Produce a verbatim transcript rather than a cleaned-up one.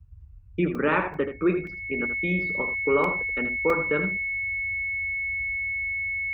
He wrapped the twigs in a piece of cloth and put them